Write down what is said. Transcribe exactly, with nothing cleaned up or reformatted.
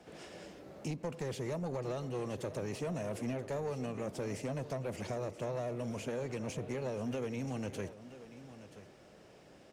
y porque sigamos guardando nuestras tradiciones. Al fin y al cabo, las tradiciones están reflejadas todas en los museos y que no se pierda de dónde venimos en nuestra historia.